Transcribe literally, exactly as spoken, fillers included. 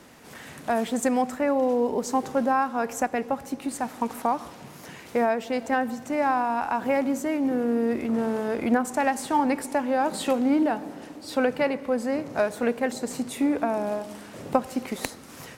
Euh, je les ai montrés au, au centre d'art euh, qui s'appelle Porticus à Francfort. Et euh, j'ai été invitée à, à réaliser une, une, une installation en extérieur sur l'île sur lequel est posé, euh, sur lequel se situe euh, Porticus.